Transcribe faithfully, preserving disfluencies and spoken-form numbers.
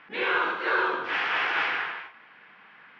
Mewtwo!